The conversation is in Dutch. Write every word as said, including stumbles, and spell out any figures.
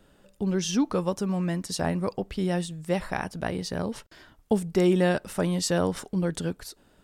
onderzoeken wat de momenten zijn waarop je juist weggaat bij jezelf of delen van jezelf onderdrukt